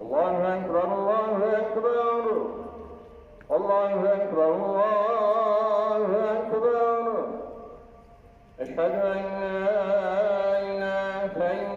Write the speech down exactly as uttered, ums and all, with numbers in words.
الله أكبر الله أكبر الله أكبر الله أكبر أشهد أن لا